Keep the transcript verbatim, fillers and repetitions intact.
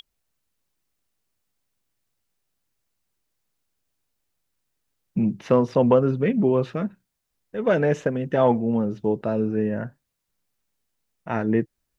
Hum, São, são bandas bem boas, sabe? Evanescence também tem algumas voltadas aí a, a letra.